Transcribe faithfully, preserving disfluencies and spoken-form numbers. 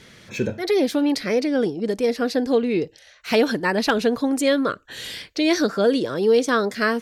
是的，那这也说明茶叶这个领域的电商渗透率还有很大的上升空间嘛，这也很合理啊。因为像咖